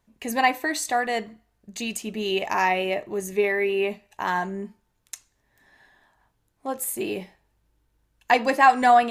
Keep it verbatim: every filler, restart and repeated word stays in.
because when I first started G T B, I was very, um, let's see, I, without knowing